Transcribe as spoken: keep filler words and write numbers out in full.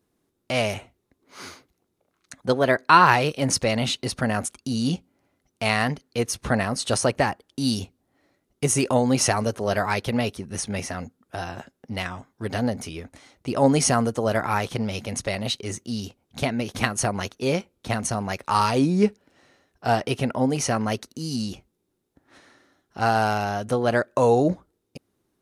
eh. The letter I in Spanish is pronounced E, and it's pronounced just like that, E. It's the only sound that the letter I can make. This may sound uh, now redundant to you. The only sound that the letter I can make in Spanish is E. Can't make can't sound like I, can't sound like I. Uh, it can only sound like E. Uh, the letter O